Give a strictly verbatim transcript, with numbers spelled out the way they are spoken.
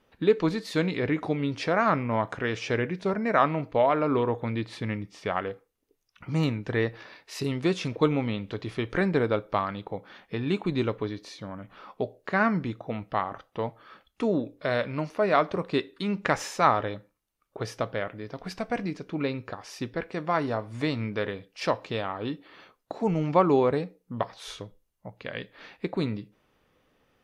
le posizioni ricominceranno a crescere, ritorneranno un po' alla loro condizione iniziale. Mentre se invece in quel momento ti fai prendere dal panico e liquidi la posizione o cambi comparto, tu eh, non fai altro che incassare questa perdita. Questa perdita tu la incassi perché vai a vendere ciò che hai con un valore basso, ok? E quindi